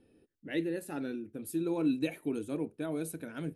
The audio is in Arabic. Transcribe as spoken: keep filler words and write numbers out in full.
بعيدا يس عن التمثيل اللي هو الضحك والهزار وبتاع، ويس كان عامل